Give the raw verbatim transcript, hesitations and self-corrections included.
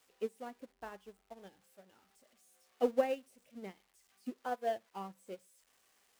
is like a badge of honour for an artist, a way to connect to other artists